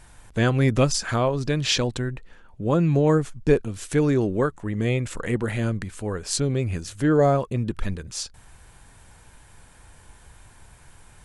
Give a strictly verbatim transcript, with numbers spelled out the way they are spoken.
Family thus housed and sheltered, one more bit of filial work remained for Abraham before assuming his virile independence.